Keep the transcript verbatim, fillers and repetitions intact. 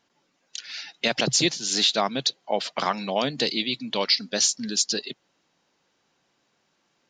Er platzierte sich damit auf Rang neun der ewigen deutschen Bestenliste im